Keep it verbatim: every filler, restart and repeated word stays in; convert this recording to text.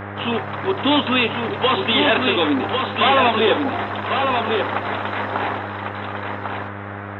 u Tuzli, u Bosni i Hercegovini. Hvala vam lijepo. Hvala vam lijepo.